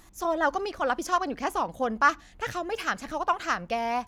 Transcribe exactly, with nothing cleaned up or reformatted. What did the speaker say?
โซนเราก็มีคนรับผิดชอบกันอยู่แค่สองคนปะถ้าเขาไม่ถามฉันเขาก็ต้องถามแก